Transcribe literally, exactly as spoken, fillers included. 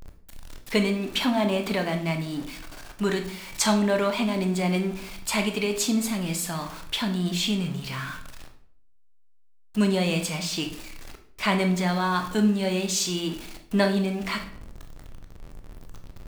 그는 평안에 들어갔나니 무릇 정로로 행하는 자는 자기들의 침상에서 편히 쉬느니라. 무녀의 자식, 간음자와 음녀의 씨, 너희는 각